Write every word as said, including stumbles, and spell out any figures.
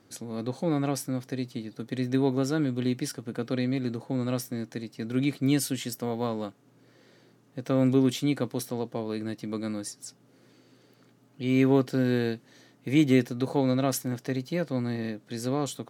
о духовно-нравственном авторитете, то перед его глазами были епископы, которые имели духовно-нравственный авторитет. Других не существовало. Это он был ученик апостола Павла, Игнатий Богоносец. И вот, видя этот духовно-нравственный авторитет, он и призывал, что